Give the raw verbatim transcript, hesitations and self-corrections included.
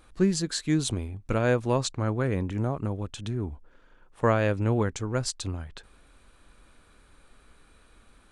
Please excuse me, but I have lost my way and do not know what to do, for I have nowhere to rest tonight."